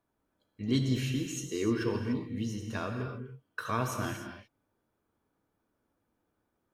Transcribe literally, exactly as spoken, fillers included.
L'édifice est aujourd'hui visitable grâce à un